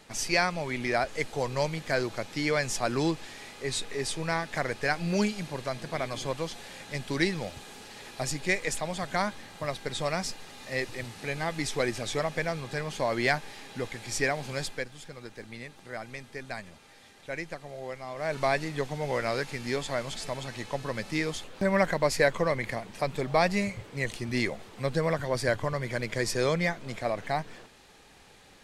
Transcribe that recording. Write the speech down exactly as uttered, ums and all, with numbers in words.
demasiada movilidad económica, educativa, en salud. Es, es una carretera muy importante para nosotros en turismo. Así que estamos acá con las personas eh, en plena visualización, apenas no tenemos todavía lo que quisiéramos, unos expertos que nos determinen realmente el daño. Clarita, como gobernadora del Valle y yo como gobernador del Quindío sabemos que estamos aquí comprometidos. No tenemos la capacidad económica, tanto el Valle ni el Quindío. No tenemos la capacidad económica ni Caicedonia ni Calarcá